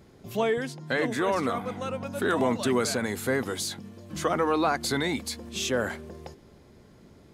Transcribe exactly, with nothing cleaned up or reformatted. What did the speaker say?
Players, hey, Giorno. Fear won't do us any favors. Try to relax and eat. Sure.